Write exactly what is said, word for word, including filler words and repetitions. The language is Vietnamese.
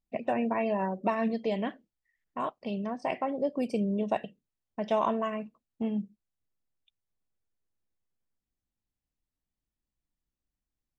sẽ cho anh vay là bao nhiêu tiền á. Đó thì nó sẽ có những cái quy trình như vậy và cho online. Ừ.